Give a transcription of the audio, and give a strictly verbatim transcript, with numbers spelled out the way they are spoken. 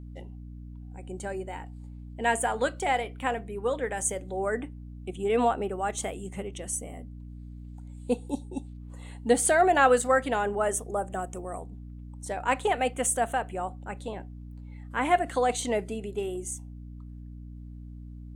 I can tell you that. And as I looked at it, kind of bewildered, I said, Lord, if you didn't want me to watch that, you could have just said. The sermon I was working on was Love Not the World. So I can't make this stuff up, y'all. I can't. I have a collection of D V Ds